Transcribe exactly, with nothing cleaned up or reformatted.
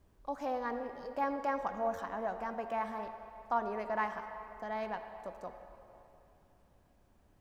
โอเคงั้นแก้มแก้มขอโทษค่ะแล้วเดี๋ยวแก้มไปแก้ให้ตอนนี้เลยก็ได้ค่ะจะได้แบบจบๆ